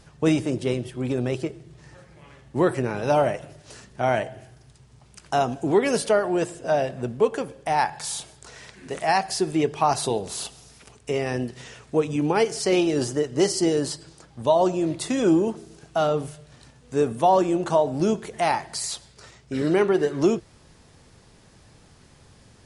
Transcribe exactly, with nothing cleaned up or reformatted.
What do you think, James? Are we going to make it? Working on it. All right. All right. Um, we're going to start with uh, the book of Acts, the Acts of the Apostles. And what you might say is that this is volume two of the volume called Luke Acts. You remember that Luke